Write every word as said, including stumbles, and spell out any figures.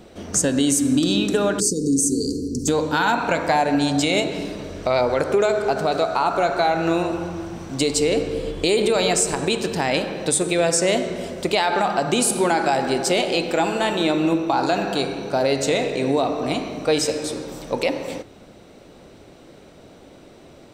સદિશ B dot સદિશ એ જો આ પ્રકારની જે વર્તુળક અથવા તો આ પ્રકારનું જે છે એ જો અહીંયા સાબિત થાય તો શું કહેવાશે? તો કે આપણો અદિશ ગુણાકાર જે છે એ ક્રમના નિયમનું પાલન કે કરે છે એવું આપણે કહી શકીશું. ઓકે.